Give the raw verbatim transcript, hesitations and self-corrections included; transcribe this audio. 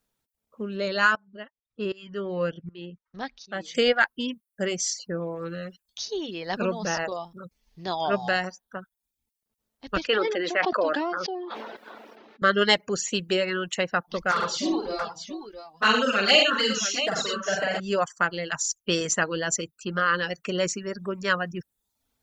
con le labbra enormi. Ma chi? Faceva impressione. Chi? La conosco? Roberta. No. Roberta. E Ma che perché non te non ne ci ho sei fatto accorta? caso? Ma non è possibile che non ci hai fatto Ma ti caso. giuro, ti giuro. Ma allora lei non è uscita, sono andata io a farle la spesa quella settimana perché lei si vergognava di